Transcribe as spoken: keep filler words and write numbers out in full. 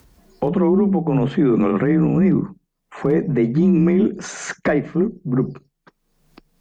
Otro grupo conocido en el Reino Unido fue The Jim Mill Skiffle Group.